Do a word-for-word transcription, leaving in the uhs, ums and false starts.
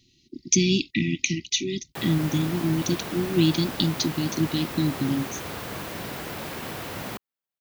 They are captured and then boarded or ridden into battle by goblins.